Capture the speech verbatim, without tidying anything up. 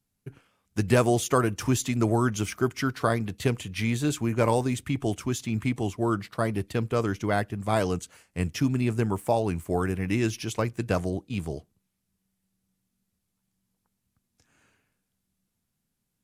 The devil started twisting the words of Scripture, trying to tempt Jesus. We've got all these people twisting people's words, trying to tempt others to act in violence, and too many of them are falling for it, and it is, just like the devil, evil.